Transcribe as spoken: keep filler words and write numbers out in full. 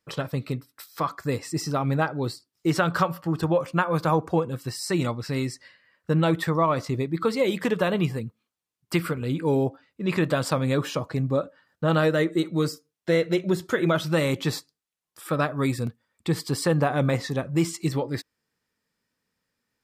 watching that thinking, fuck this. This is, I mean, that was, it's uncomfortable to watch. And that was the whole point of the scene, obviously, is the notoriety of it. Because, yeah, you could have done anything differently, or you could have done something else shocking, but no, no, they it was there, it was pretty much there just for that reason, just to send out a message that this is what this